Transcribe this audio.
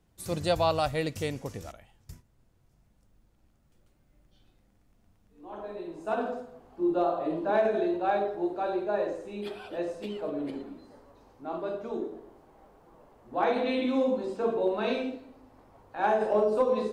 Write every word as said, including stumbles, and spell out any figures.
ಸುರ್ಜೇವಾಲಾ ಹೇಳಿಕೆಯನ್ನು ಕೊಟ್ಟಿದ್ದಾರೆ. Not an insult to the entire Lingayat Bhokalika S C S T communities. Number two, why did you, Mister Bommai, as also Mister